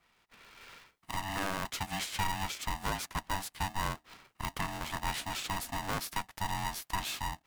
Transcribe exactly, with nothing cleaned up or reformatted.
No oczywiście, jeszcze wąska perspektywa, o tym może być nieszczęsny miasto, który jesteś